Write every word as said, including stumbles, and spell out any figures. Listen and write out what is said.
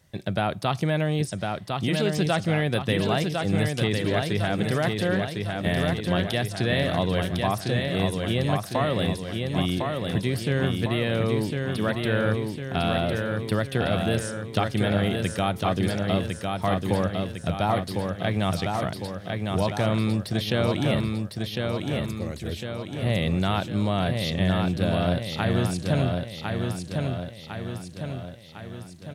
About documentaries, about documentaries. Usually it's a documentary that they like. In this case, we actually have a director. And my guest today, all the way from Boston, is Ian McFarlane, the producer, video director, uh, director of this documentary, The Godfathers of the Hardcore, about Agnostic Front. Welcome to the show, Ian. To the show, Ian. Hey, not much. And I was kind of, I was kind of, I was kind of, I was kind of.